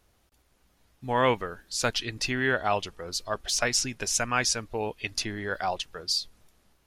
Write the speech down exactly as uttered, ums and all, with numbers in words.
Moreover, such interior algebras are precisely the semisimple interior algebras.